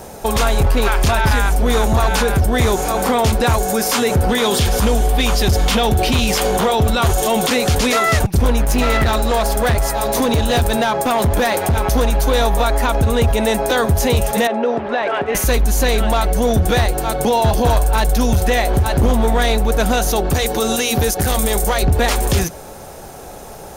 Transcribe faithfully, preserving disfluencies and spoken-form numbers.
Lion King, my chips real, my whip real, chromed out with slick grills, new features, no keys, roll out on big wheels. twenty ten I lost racks, twenty eleven I bounced back, twenty twelve I copped the Lincoln, and thirteen that new black. It's safe to say my groove back, ball hard, I do's that, boomerang with the hustle, paper leave is coming right back. It's